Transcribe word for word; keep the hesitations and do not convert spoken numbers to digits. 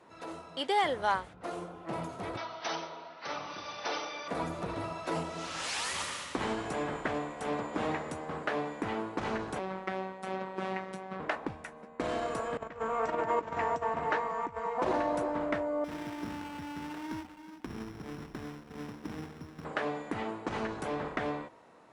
ಇದೆ ಅಲ್ವಾ?